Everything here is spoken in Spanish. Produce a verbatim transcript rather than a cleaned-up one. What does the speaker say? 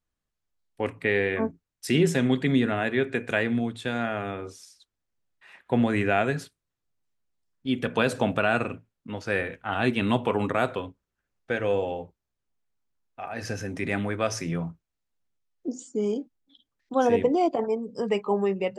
porque O- sí, ser multimillonario te trae muchas comodidades y te puedes comprar, no sé, a alguien, no por un rato, pero ay, se sentiría muy vacío. Sí. Bueno, Sí, depende de- también de cómo inviertas.